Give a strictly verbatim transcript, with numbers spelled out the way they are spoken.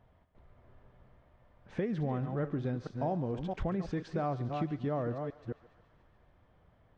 Phase one represents almost twenty-six thousand cubic yards